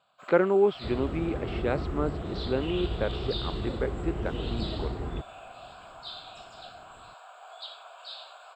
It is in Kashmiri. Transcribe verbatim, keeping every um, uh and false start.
کرن اوس جنوٗبی ایشیاہس منٛز اسلٲمی طرزِ عملہِ پٮ۪ٹھ تہِ تنقید کوٚرمُت۔